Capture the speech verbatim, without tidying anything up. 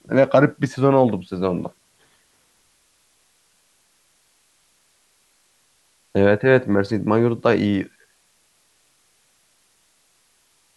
Ve garip bir sezon oldu bu sezonda. Evet evet, Mercedes İdman Yurdu da iyi.